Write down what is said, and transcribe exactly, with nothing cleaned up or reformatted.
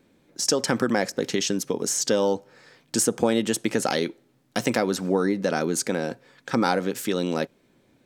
still tempered my expectations, but was still disappointed just because I, I think I was worried that I was going to come out of it feeling like